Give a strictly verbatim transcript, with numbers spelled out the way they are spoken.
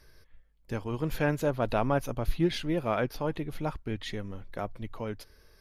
Der Röhrenfernseher war damals aber viel schwerer als heutige Flachbildschirme, gab Nicole zu.